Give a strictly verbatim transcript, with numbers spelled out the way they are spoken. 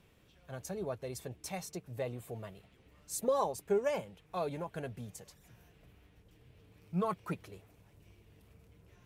And I'll tell you what, that is fantastic value for money. Smiles per rand. Oh, you're not going to beat it. Not quickly.